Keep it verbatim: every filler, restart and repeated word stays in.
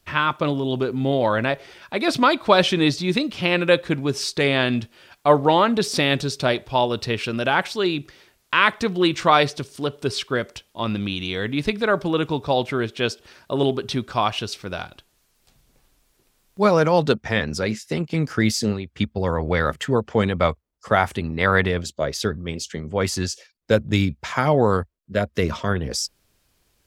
happen a little bit more. And I, I guess my question is, do you think Canada could withstand a Ron DeSantis-type politician that actually actively tries to flip the script on the media? Or do you think that our political culture is just a little bit too cautious for that? Well, it all depends. I think increasingly people are aware of, to our point about crafting narratives by certain mainstream voices, that the power that they harness